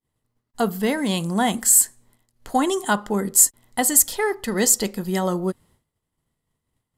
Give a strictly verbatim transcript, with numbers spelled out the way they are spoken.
of varying lengths, pointing upwards, as is characteristic of yellow wood.